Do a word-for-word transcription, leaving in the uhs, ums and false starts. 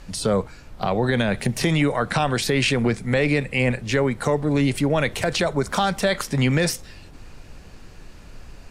So uh, we're going to continue our conversation with Megan and Joey Koberly. If you want to catch up with context and you missed